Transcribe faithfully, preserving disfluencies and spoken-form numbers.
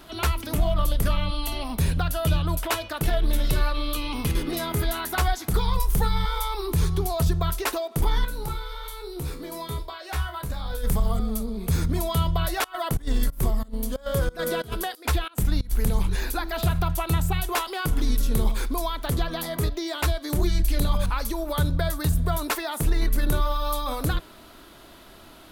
Off the wall of me gun. That girl that look like a ten million. Me have to ask her where she come from. To how she back it up and man. Me want buy her a dive van. Me want buy her a big fan. Yeah. That girl that make me can't sleep, you know. Like a shut up on the sidewalk, me a bleach, you know. Me want a girl every day and every week, you know. Are you want berries brown for your sleep, you know. Not